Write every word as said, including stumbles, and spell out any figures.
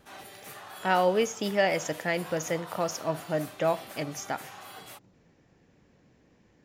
I always see her as a kind person cause of her dog and stuff.